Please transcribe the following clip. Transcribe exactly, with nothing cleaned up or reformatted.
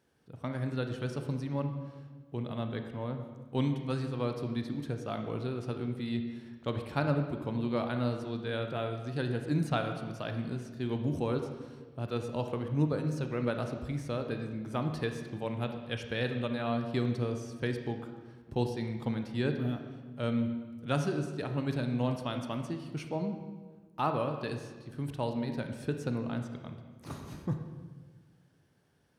Franka Henseler, die Schwester von Simon und Anna Beck-Knoll. Und was ich jetzt aber zum D T U-Test sagen wollte, das hat irgendwie, glaube ich, keiner mitbekommen, sogar einer, so, der da sicherlich als Insider zu bezeichnen ist, Gregor Buchholz, hat das auch, glaube ich, nur bei Instagram bei Lasse Priester, der diesen Gesamttest gewonnen hat, erspäht und dann ja hier unter das Facebook-Posting kommentiert. Ja. Ähm, Lasse ist die achthundert Meter in neun zweiundzwanzig geschwommen, aber der ist die fünftausend Meter in vierzehn null eins gerannt.